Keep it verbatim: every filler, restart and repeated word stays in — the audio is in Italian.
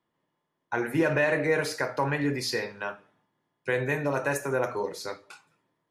Al via Berger scattò meglio di Senna, prendendo la testa della corsa.